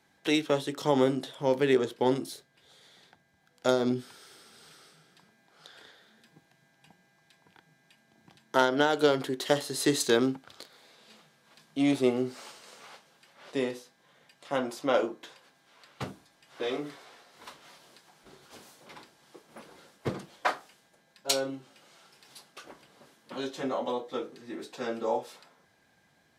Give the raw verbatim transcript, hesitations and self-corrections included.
please post a comment or a video response. Um, I'm now going to test the system using this canned smoked thing. Um, I just turned it on by the plug because it was turned off.